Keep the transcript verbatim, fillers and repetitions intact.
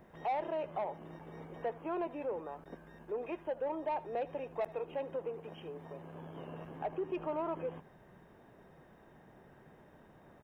R O, stazione di Roma, lunghezza d'onda metri quattrocentoventicinque. A tutti coloro che